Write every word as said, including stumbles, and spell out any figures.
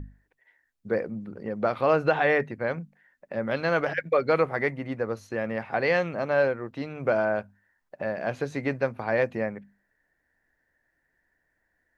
ب... ب- يعني بقى خلاص ده حياتي، فاهم؟ آه، مع ان انا بحب اجرب حاجات جديدة، بس يعني حاليا انا الروتين بقى آه، اساسي جدا في حياتي يعني.